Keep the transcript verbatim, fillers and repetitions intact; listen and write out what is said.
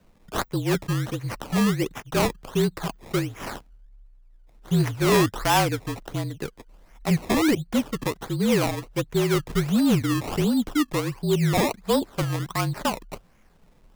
the workings of his candidate's dark, clear-cut face. He was very proud of his candidate, and found it difficult to realize that there were presumably sane people who would not vote for him on sight.